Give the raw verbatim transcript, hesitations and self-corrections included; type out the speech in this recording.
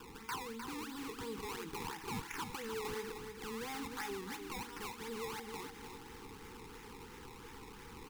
I immediately enjoyed the last couple years, and then I ripped off the